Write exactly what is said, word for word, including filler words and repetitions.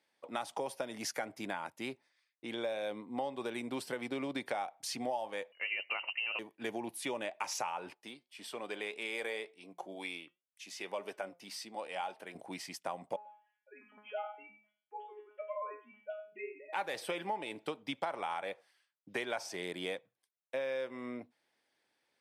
nascosta negli scantinati. Il mondo dell'industria videoludica si muove l'evoluzione a salti, ci sono delle ere in cui ci si evolve tantissimo e altre in cui si sta un po'. Adesso è il momento di parlare della serie. Ehm,